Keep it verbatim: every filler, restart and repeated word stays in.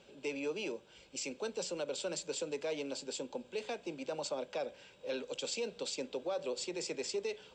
de Biobío. Y si encuentras a una persona en situación de calle, en una situación compleja, te invitamos a marcar el ochocientos, ciento cuatro, setecientos setenta y siete